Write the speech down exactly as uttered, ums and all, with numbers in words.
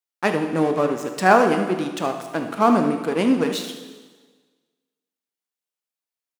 I don't know about his Italian, but he talks uncommonly good English."